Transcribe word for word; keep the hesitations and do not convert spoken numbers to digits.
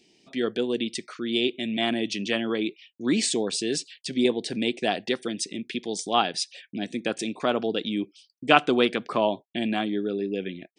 your ability to create and manage and generate resources to be able to make that difference in people's lives. And I think that's incredible that you got the wake-up call and now you're really living it.